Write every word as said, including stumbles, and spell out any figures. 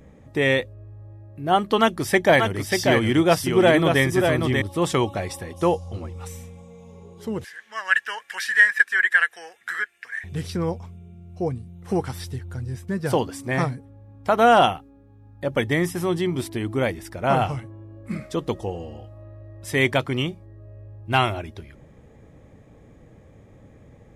で、なんとなく世界の歴史を揺るがすぐらいの伝説の人物を紹介したいと思います。そうですね。まあ割と都市伝説よりからこうググッとね、歴史の方にフォーカスしていく感じですね。じゃあ。そうですね。はい、ただやっぱり伝説の人物というぐらいですから、はいはい、ちょっとこう正確に難ありという